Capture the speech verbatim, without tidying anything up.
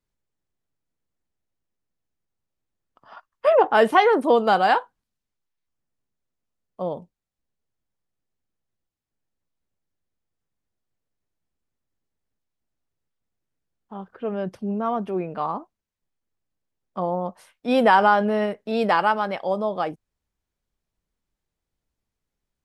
아, 살면 좋은 나라야? 어. 아, 그러면 동남아 쪽인가? 어, 이 나라는, 이 나라만의 언어가